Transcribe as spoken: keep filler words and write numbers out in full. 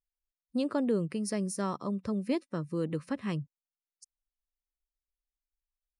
Những con đường kinh doanh do ông thông viết và vừa được phát hành.